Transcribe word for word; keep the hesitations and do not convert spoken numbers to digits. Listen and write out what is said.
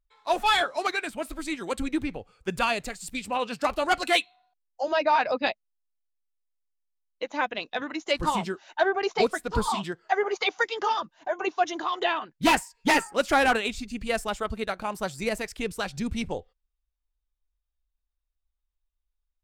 Oh, fire! Oh my goodness, what's the procedure? What do we do, people? The Dia text-to-speech model just dropped on Replicate! Oh my god, okay. It's happening. Everybody stay procedure. calm. Everybody stay What's the calm. procedure? Everybody stay freaking calm. Everybody fudging calm down. Yes, yes. Let's try it out at https slash replicate.com slash zsxkib slash do people.